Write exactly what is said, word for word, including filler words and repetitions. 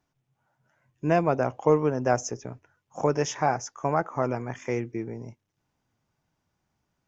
نه مادر قربون دستتون، خودش هست، کمک حالمه خیر ببینی